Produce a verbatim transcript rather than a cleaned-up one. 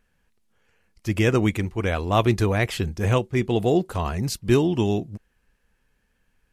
Together we can put our love into action to help people of all kinds build or